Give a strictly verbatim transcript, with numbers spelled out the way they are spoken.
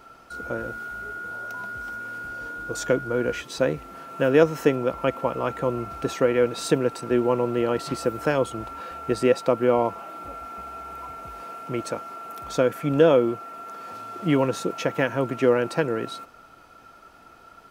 uh, or scope mode I should say. Now the other thing that I quite like on this radio, and it's similar to the one on the I C seven thousand, is the S W R meter. So if you know you want to sort of check out how good your antenna is,